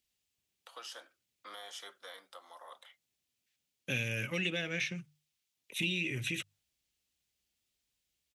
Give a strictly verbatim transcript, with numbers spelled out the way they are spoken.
تخش أنا. ماشي، ابدأ أنت المرة دي. آه قول لي بقى يا باشا. في في